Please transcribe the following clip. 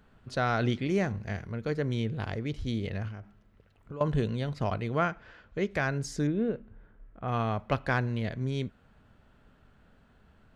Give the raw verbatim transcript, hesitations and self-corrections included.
จะหลีกเลี่ยงอ่ะมันก็จะมีหลายวิธีนะครับรวมถึงยังสอนอีกว่าเฮ้ยการซื้อเอ่อประกันเนี่ยมี